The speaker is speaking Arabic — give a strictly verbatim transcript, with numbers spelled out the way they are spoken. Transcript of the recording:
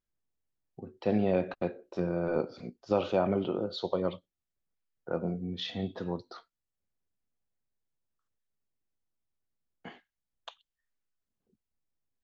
والتانية كانت آه، تظهر في أعمال صغيرة. طب مش هنت برضه.